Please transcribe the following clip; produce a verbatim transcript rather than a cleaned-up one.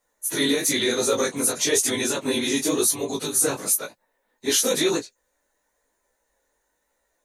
Стрелять или разобрать на запчасти внезапные визитеры смогут их запросто. И что делать?